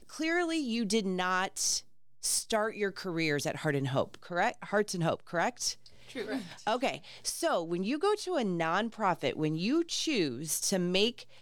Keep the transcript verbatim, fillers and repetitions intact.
clearly you did not start your careers at Heart and Hope, correct? Hearts and Hope, correct? True. Correct. Okay. So when you go to a nonprofit, when you choose to make